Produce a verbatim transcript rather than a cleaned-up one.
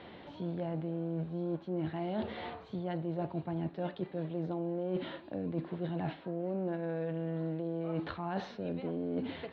s'il y a des itinéraires, s'il y a des accompagnateurs qui peuvent les emmener euh, découvrir la faune, euh, les traces, des,